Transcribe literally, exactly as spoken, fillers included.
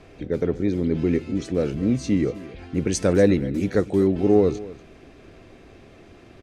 которые призваны были усложнить ее, не представляли никакой угрозы.